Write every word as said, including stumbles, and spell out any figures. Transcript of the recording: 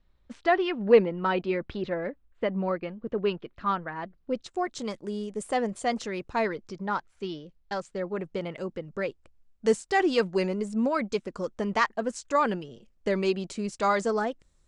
"The study of women, my dear Peter," said Morgan, with a wink at Conrad, which fortunately the seventh century pirate did not see, else there would have been an open break. "The study of women is more difficult than that of astronomy. There may be two stars alike,